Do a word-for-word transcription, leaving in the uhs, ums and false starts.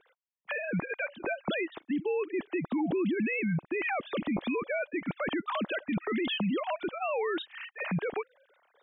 And that's, that's nice. People, if they Google your name, they have something to look at. They can find your contact information, your office hours, and uh, what...